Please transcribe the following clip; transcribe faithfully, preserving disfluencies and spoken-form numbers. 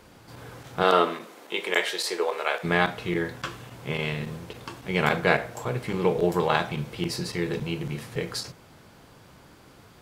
Um, you can actually see the one that I've mapped here, and again, I've got quite a few little overlapping pieces here that need to be fixed.